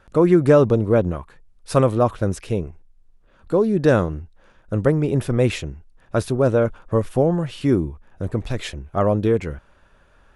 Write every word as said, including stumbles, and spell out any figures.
Go you Gelban Grednach, son of Lochlan's king. Go you down, and bring me information as to whether her former hue and complexion are on Deirdre.